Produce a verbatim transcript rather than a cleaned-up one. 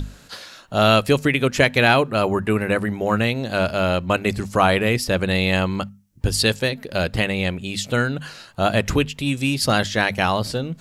Uh, feel free to go check it out. Uh, we're doing it every morning, uh, uh, Monday through Friday, seven a.m. Pacific, uh, ten a.m. Eastern, uh, at Twitch T V slash Jack Allison.